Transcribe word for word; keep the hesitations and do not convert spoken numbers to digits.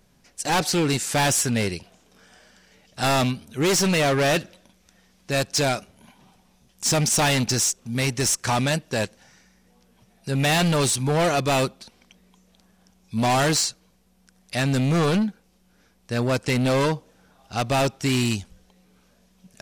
It's absolutely fascinating. Um, recently I read that uh, some scientists made this comment that the man knows more about Mars and the moon than what they know about the